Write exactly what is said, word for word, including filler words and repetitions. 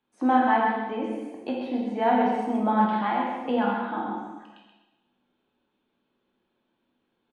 Smaragdis étudia le cinéma en Grèce et en France.